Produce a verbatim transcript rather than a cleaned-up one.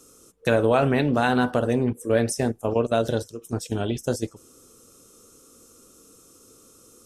Gradualment va anar perdent influència en favor d'altres grups nacionalistes i comunistes.